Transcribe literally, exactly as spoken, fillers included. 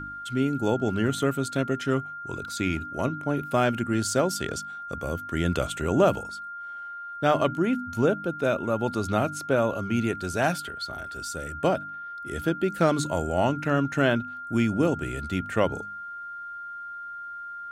which means global near-surface temperature will exceed one point five degrees Celsius above pre-industrial levels. Now, a brief blip at that level does not spell immediate disaster, scientists say, but if it becomes a long-term trend, we will be in deep trouble.